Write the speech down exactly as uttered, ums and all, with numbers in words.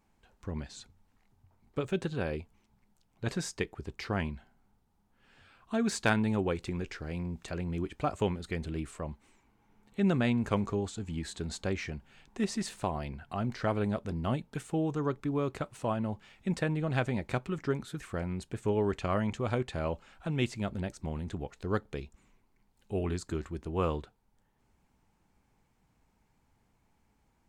Promise. But for today, let us stick with the train. I was standing awaiting the train telling me which platform it was going to leave from. In the main concourse of Euston Station. This is fine. I'm travelling up the night before the Rugby World Cup final, intending on having a couple of drinks with friends before retiring to a hotel and meeting up the next morning to watch the rugby. All is good with the world.